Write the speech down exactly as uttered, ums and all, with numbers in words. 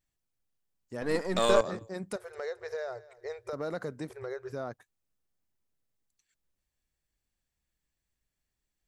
يعني انت اه انت في المجال بتاعك، انت بقالك قد ايه في المجال بتاعك؟